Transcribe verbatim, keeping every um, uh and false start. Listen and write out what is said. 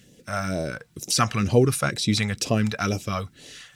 uh, sample and hold effects using a timed L F O.